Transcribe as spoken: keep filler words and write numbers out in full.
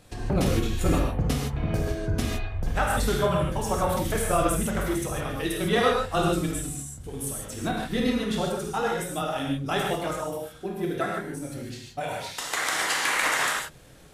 Herzlich willkommen im ausverkauften Festsaal des Mietercafés zu einer Weltpremiere, also zumindest für uns zwei jetzt hier. Ne? Wir nehmen nämlich heute zum allerersten Mal einen Live-Podcast auf und wir bedanken uns natürlich bei euch.